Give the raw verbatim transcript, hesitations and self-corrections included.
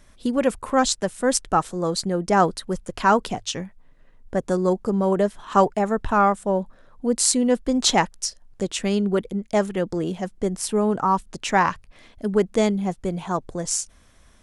He would have crushed the first buffaloes, no doubt, with the cow-catcher. But the locomotive, however powerful, would soon have been checked. The train would inevitably have been thrown off the track and would then have been helpless.